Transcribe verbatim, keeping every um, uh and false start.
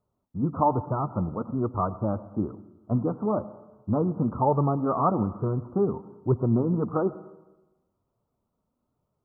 You call the shots on what's in your podcast too. And guess what? Now you can call them on your auto insurance too with the Name Your Price